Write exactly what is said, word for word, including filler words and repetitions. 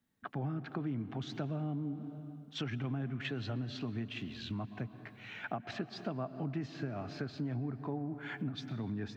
K pohádkovým postavám, což do mé duše zaneslo větší zmatek, a představa Odysea se Sněhurkou na Staroměstském